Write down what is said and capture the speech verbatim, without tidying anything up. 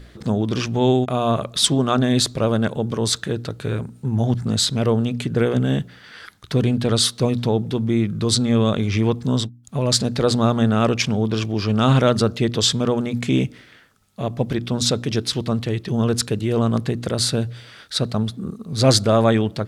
údržbou a sú na nej spravené obrovské také mohutné smerovníky drevené, ktorým teraz v tomto období doznieva ich životnosť. A vlastne teraz máme náročnú údržbu, že nahrádzať tieto smerovníky a popri tom sa, keďže sú tam tie umelecké diela na tej trase, sa tam zazdávajú, tak